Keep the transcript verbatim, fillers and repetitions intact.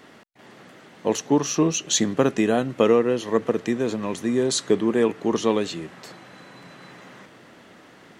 Els cursos s'impartiran per hores repartides en els dies que dure el curs elegit.